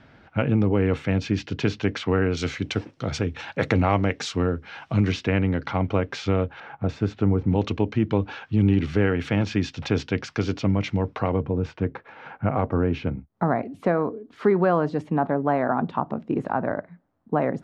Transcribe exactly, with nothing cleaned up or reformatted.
uh, in the way of fancy statistics, whereas if you took, I say, economics, where understanding a complex uh, a system with multiple people, you need very fancy statistics because it's a much more probabilistic uh, operation. All right. So free will is just another layer on top of these other layers.